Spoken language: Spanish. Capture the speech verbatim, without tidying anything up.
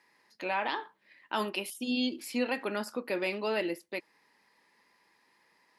clara, aunque sí, sí reconozco que vengo del espectro